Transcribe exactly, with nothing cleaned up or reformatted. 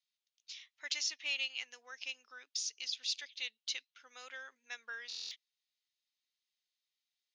Participating in the working groups is restricted to promoter members.